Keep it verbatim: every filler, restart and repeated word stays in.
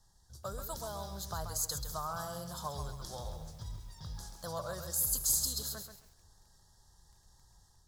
Overwhelmed by this divine hole in the wall, there were over sixty different